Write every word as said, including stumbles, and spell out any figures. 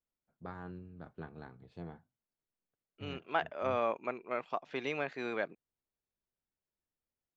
บ้านแบบหลังๆใช่ไหมอืมอืมไม่เอ่อมันมันคฟีลลิงมันคือแบบ